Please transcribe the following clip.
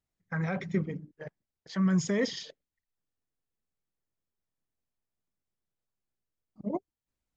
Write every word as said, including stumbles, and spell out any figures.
يعني هكتب ال- عشان ما انساش.